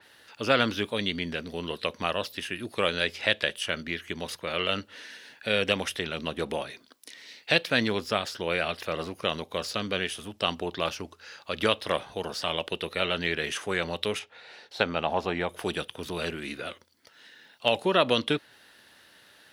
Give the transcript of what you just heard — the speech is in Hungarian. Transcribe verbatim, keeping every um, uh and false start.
Az elemzők annyi mindent gondoltak már azt is, hogy Ukrajna egy hetet sem bír ki Moszkva ellen, de most tényleg nagy a baj. hetvennyolc zászlóalj állt fel az ukránokkal szemben, és az utánpótlásuk a gyatra orosz állapotok ellenére is folyamatos, szemben a hazaiak fogyatkozó erőivel. A korábban több